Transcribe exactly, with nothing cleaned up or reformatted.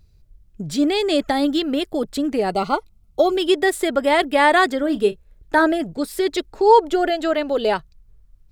जि'नें नेताएं गी में कोचिंग देआ दा हा ओह् मिगी दस्से बगैर गैरहाजर होई गे तां में गुस्से च खूब जोरें जोरें बोल्लेआ।